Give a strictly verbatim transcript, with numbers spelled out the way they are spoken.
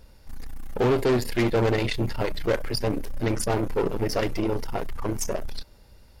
All of those three domination types represent an example of his ideal type concept.